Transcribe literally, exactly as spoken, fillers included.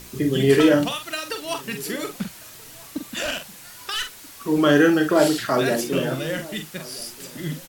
Tapi berdiri ya. Pop it out the water too. รู้ไหมเรื่องนั้นกลายเป็นข่าวใหญ่ไปแล้ว